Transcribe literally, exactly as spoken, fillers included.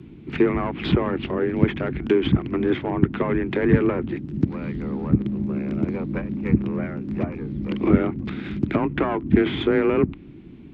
Feeling awful sorry for you and wished I could do something, and just wanted to call you and tell you I loved you. Well, you're a wonderful man. I got a bad case of laryngitis, but... Well, don't talk, just say a little